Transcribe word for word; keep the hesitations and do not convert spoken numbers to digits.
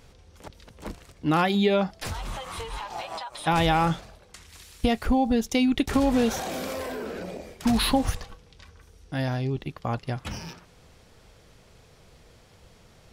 Na, ihr. Ja, ja. Der Kürbis, der gute Kürbis. Du Schuft. Naja, gut, ich warte ja.